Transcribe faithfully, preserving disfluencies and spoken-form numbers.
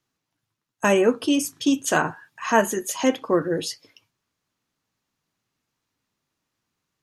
Aoki's Pizza has its headquarters